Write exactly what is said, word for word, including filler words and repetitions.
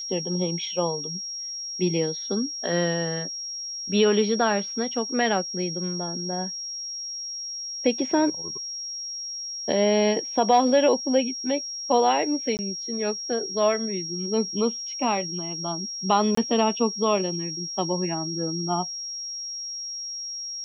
araştırdım, hemşire oldum biliyorsun. Ee, biyoloji dersine çok meraklıydım ben de. Peki Yani sen orada e, sabahları okula gitmek kolay mı senin için yoksa zor muydu? Na- Nasıl çıkardın evden? Ben mesela çok zorlanırdım sabah uyandığımda.